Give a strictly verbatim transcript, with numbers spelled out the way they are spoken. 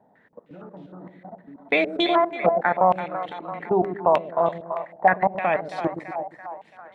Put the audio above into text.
Beth yw enw ar ôl grŵp o ganolfan sydd?